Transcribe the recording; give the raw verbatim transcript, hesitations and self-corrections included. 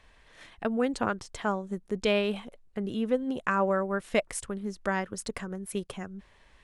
and went on to tell that the day and even the hour were fixed when his bride was to come and seek him.